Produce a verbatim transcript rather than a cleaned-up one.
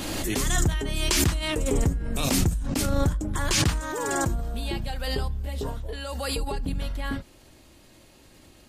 Had a body experience. Uh. Oh, ah, ah. Me a girl with no pleasure. Love what you a give me can.